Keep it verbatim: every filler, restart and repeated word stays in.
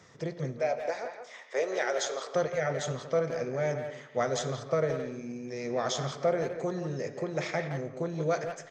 تريتمنت بقى بذهب، فاهمني؟ علشان اختار ايه، علشان اختار الالوان، وعلشان اختار ال... وعشان اختار كل كل حجم وكل وقت